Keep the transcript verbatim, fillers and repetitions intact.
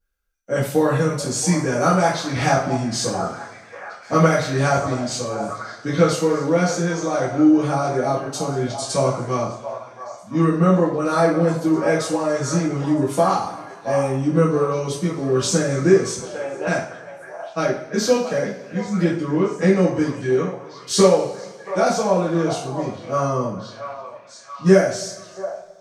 And for him to see that, I'm actually happy he saw it. I'm actually happy he saw that. Because for the rest of his life, we will have the opportunity to talk about, you remember when I went through X, Y, and Z when you were five, and you remember those people were saying this and that. Like, it's okay. You can get through it. Ain't no big deal. So that's all it is for me. Um, yes.